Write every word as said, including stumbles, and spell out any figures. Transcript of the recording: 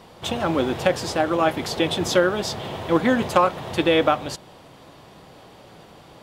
I'm with the Texas AgriLife Extension Service, and we're here to talk today about mosquitoes.